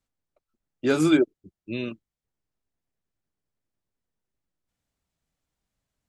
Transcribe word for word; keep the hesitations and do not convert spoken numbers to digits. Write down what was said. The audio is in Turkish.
Yazı diyor. Hmm.